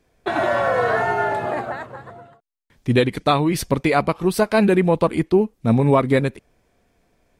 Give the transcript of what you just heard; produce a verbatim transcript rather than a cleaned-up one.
Tidak diketahui seperti apa kerusakan dari motor itu, namun warganet